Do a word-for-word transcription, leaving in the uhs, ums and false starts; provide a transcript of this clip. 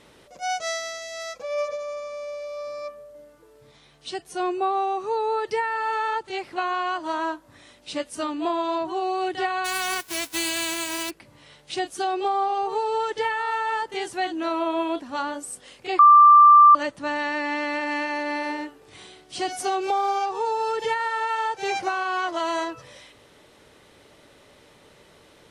Vše, co mohu dát, je chvála, vše, co mohu dát, je dík, vše, co mohu dát, je zvednout hlas ke chvále tvé. Vše, co mohu dát, je chvála,